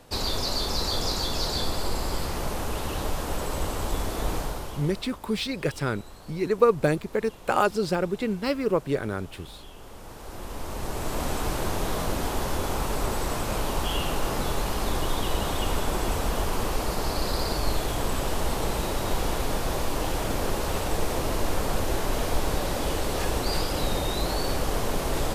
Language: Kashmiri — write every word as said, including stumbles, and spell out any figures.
مےٚ چھ خوشی گژھان ییٚلہ بہٕ بینٛکہٕ پیٹھٕ تازٕ ضربٕچہِ نوِ رۄپیہ انان چھُس۔